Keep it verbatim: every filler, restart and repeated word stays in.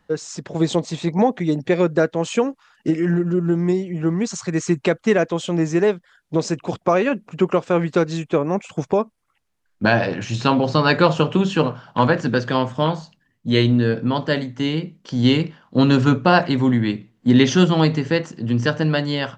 euh, c'est prouvé scientifiquement qu'il y a une période d'attention et le, le, le, me- le mieux, ça serait d'essayer de capter l'attention des élèves dans cette courte période plutôt que leur faire huit heures dix-huit heures. Non, tu trouves pas? Bah, je suis cent pour cent d'accord, surtout sur... En fait, c'est parce qu'en France, il y a une mentalité qui est on ne veut pas évoluer. Et les choses ont été faites d'une certaine manière